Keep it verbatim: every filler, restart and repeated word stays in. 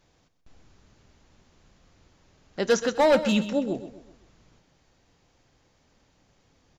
Это с какого перепугу?